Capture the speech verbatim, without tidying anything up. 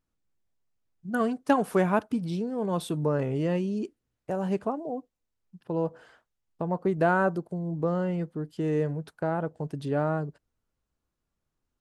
Não, então, foi rapidinho o nosso banho. E aí ela reclamou. Falou, toma cuidado com o banho, porque é muito caro a conta de água.